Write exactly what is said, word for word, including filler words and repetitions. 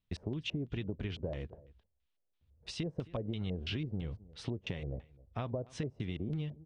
случае предупреждает: все совпадения с жизнью случайны. Об отце Северине